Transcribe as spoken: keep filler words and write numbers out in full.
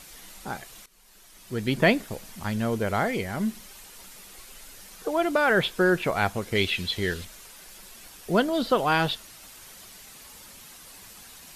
I would be thankful. I know that I am. But what about our spiritual applications here? When was the last